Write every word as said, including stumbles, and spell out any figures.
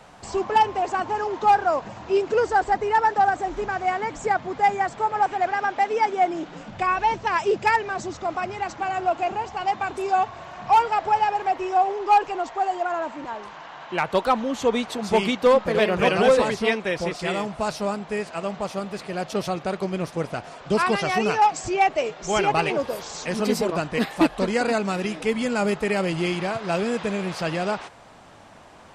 Suplentes a hacer un corro, incluso se tiraban todas encima de Alexia Putellas, como lo celebraban, pedía Jenny cabeza y calma a sus compañeras para lo que resta de partido. Olga puede haber metido un gol que nos puede llevar a la final. La toca Musovic un sí, poquito, pero, pero no, pero no es suficiente. Porque sí, sí. ha dado un paso antes, ha dado un paso antes que le ha hecho saltar con menos fuerza. Dos Han cosas, una. siete, bueno, siete vale. minutos. Eso Muchísimo. Es lo importante. Factoría Real Madrid, qué bien la ve Tere Abelleira, la debe de tener ensayada.